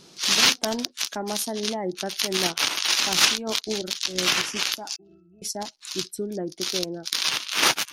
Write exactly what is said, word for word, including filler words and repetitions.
Bertan, Kama-Salila aipatzen da, pasio-ur edo bizitza-ur gisa itzul daitekeena.